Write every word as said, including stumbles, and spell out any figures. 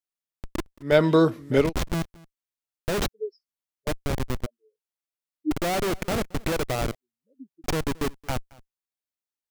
Remember middle school? Most of us don't remember it. We'd rather kind of forget about it. Maybe it's a good time.